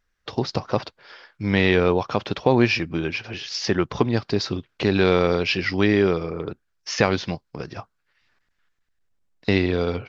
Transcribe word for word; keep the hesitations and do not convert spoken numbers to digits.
trop StarCraft. Mais euh, Warcraft trois, oui, j'ai, bah, j'ai- c'est le premier R T S auquel euh, j'ai joué euh, sérieusement, on va dire. Et euh,